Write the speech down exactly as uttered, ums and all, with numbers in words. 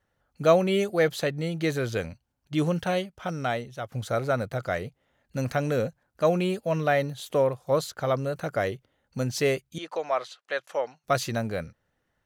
गावनि वेबसाइटनि गेजेरजों दिहुनथाइ फाननाय जाफुंसार जानो थाखाय नोंथांनो गावनि अनलाइन स्ट'र ह'स्ट खालामनो थाखाय मोनसे ई-कमार्स प्लेटफर्म बासिनांगोन।